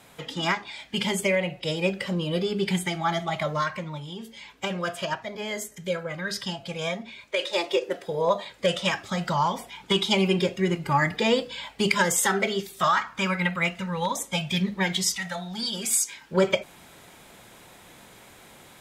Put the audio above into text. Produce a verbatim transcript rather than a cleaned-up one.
they can't because they're in a gated community because they wanted like a lock and leave. And what's happened is their renters can't get in. They can't get in the pool. They can't play golf. They can't even get through the guard gate because somebody thought they were going to break the rules. They didn't register the lease with the